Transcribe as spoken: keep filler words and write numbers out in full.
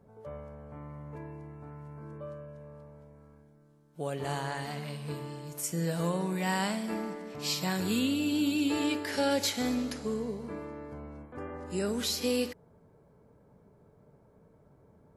我来自偶然，像一颗尘土，有谁